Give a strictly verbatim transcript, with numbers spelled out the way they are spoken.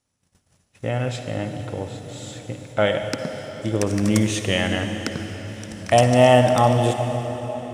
Scanner scan equals scan, oh yeah, equals new scanner. And then I'm just